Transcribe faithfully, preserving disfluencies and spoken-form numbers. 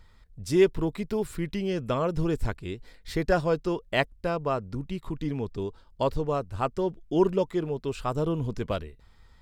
যে প্রকৃত ফিটিংয়ে দাঁড় ধরে থাকে, সেটা হয়তো একটা বা দু'টি খুঁটির মতো অথবা ধাতব ওরলকের মতো সাধারণ হতে পারে।